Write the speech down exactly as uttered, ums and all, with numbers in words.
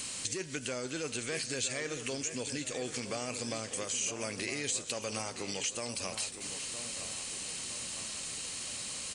Dit beduidde dat de weg des heiligdoms nog niet openbaar gemaakt was, zolang de eerste tabernakel nog stand had.